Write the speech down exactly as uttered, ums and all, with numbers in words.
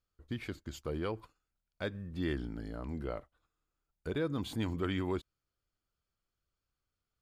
Фактически стоял отдельный ангар. Рядом с ним вдоль его